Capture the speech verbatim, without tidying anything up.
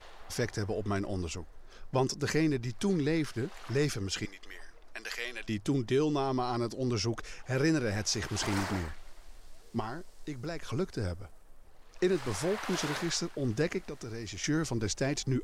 effect hebben op mijn onderzoek. Want degenen die toen leefden, leven misschien niet meer. En degenen die toen deelnamen aan het onderzoek, herinneren het zich misschien niet meer. Maar ik blijk geluk te hebben. In het bevolkingsregister ontdek ik dat de rechercheur van destijds nu